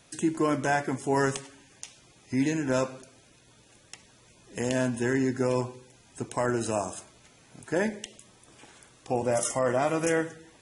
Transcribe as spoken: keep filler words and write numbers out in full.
Keep going back and forth, heating it up, and there you go, the part is off. Okay? Pull that part out of there.